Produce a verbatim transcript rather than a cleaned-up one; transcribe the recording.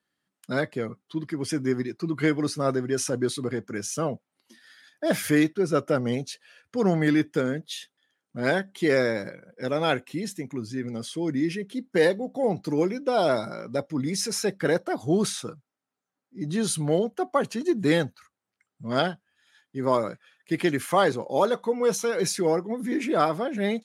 né, que é tudo que você deveria, tudo que o revolucionário deveria saber sobre a repressão, é feito exatamente por um militante, né, que é, era anarquista, inclusive, na sua origem, que pega o controle da, da polícia secreta russa e desmonta a partir de dentro, não é? E o que, que ele faz? Olha como essa, esse órgão vigiava a gente.